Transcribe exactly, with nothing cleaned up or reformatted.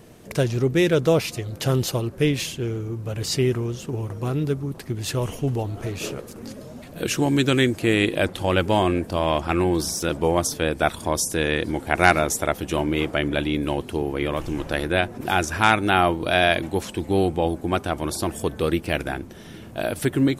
تجربه را داشتیم چند سال پیش برای سه روز اوربند بود که بسیار خوب هم پیش رفت. شما میدونین که طالبان تا هنوز با وصف درخواست مکرر از طرف جامعه بین‌المللی ناتو و ایالات متحده از هر نوع گفتگو با حکومت افغانستان خودداری کردند. فکر